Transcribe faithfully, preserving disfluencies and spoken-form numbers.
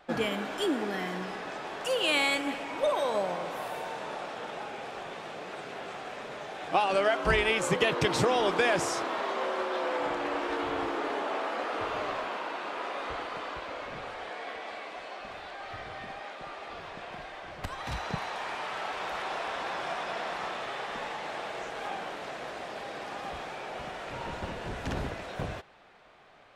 London, England, Ian Wolfe. Oh, the referee needs to get control of this.